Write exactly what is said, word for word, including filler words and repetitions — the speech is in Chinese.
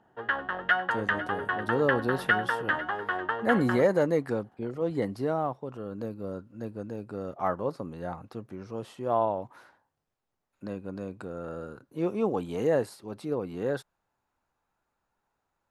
对对对，我觉得我觉得确实是。那你爷爷的那个，比如说眼睛啊，或者那个那个那个耳朵怎么样？就比如说需要那个那个，因为因为我爷爷，我记得我爷爷